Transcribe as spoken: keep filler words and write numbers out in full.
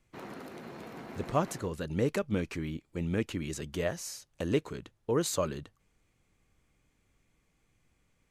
The particles that make up mercury when mercury is a gas, a liquid, or a solid.